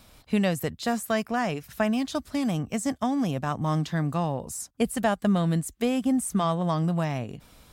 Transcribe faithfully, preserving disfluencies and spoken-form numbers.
who knows that just like life, financial planning isn't only about long-term goals. It's about the moments big and small along the way.